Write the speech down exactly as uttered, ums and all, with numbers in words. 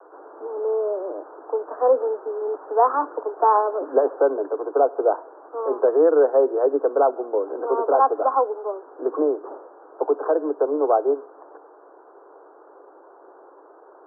يعني كنت خارج من السباحه فكنت لا استنى انت كنت بتلعب سباحه اه انت غير هادي هادي كان بيلعب جمباز انت كنت بتلعب سباحه وجمباز الاثنين فكنت خارج من التمرين وبعدين